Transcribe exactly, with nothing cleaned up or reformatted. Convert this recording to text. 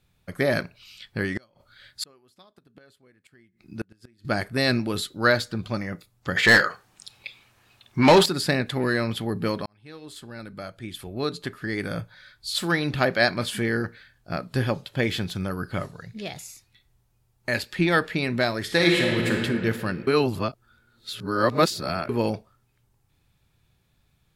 like that. There you go. So it was thought that the best way to treat the disease back then was rest and plenty of fresh air. Most of the sanatoriums were built on hills surrounded by peaceful woods to create a serene type atmosphere uh, to help the patients in their recovery. Yes. As P R P and Valley Station, which are two different Vilva, uh,